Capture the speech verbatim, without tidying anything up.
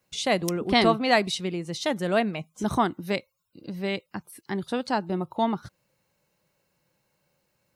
שד, הוא, כן. הוא טוב מדי בשבילי, זה שד, זה לא אמת. נכון, ו, ואני חושבת שאת במקום אחר,